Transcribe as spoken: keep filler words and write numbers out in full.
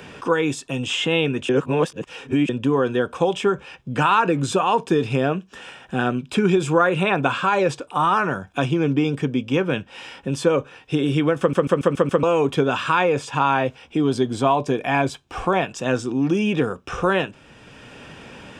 grace and shame that you endure in their culture. God exalted him um, to his right hand, the highest honor a human being could be given. And so he, he went from, from, from, from, from, from low to the highest high. He was exalted as prince, as leader, prince.